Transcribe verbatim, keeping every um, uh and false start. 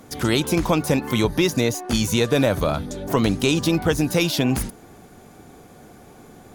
creating content for your business easier than ever. From engaging presentations